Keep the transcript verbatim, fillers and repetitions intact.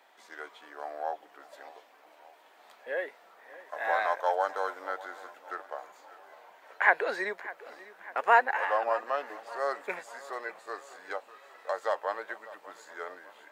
sira chi van wa ku to tsingo hey apana ka wanda ujinati siturpans ando ziripo apana abangwa mind usazisisone kusasiya asapana chekuti kusiya ndizvi